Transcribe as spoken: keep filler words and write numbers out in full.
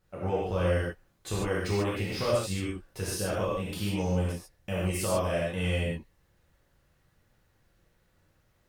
a role player to where Jordan can trust you to step up in key moments, and we saw that in